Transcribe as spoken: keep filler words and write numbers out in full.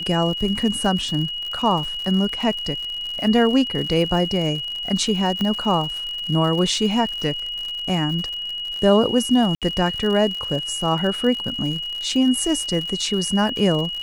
galloping consumption, cough, and look hectic, and are weaker day by day, and she had no cough, nor was she hectic, and, though it was known that Doctor Redcliffe saw her frequently, she insisted that she was not ill